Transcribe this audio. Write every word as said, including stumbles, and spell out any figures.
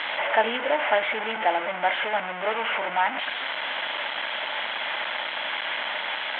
Calibre facilita la conversió de nombrosos formants